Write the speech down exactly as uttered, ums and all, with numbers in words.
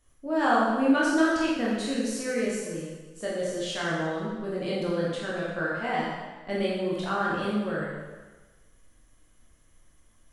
Well, we must not take them too seriously, said Missus Charmon, with an indolent turn of her head, and they moved on inward.